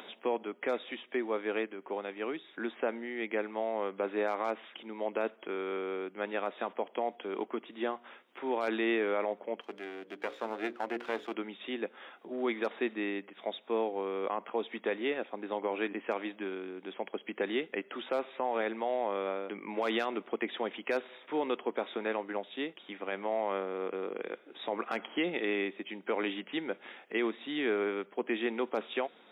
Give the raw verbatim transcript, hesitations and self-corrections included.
transport de cas suspects ou avérés de coronavirus. Le SAMU également euh, basé à Arras qui nous mandate euh, de manière assez importante euh, au quotidien pour aller euh, à l'encontre de, de personnes en détresse au domicile ou exercer des, des transports euh, intra-hospitaliers afin de désengorger les services de, de centres hospitaliers. Et tout ça sans réellement euh, de moyens de protection efficaces pour notre personnel ambulancier qui vraiment euh, semble inquiet et c'est une peur légitime et aussi euh, protéger nos patients.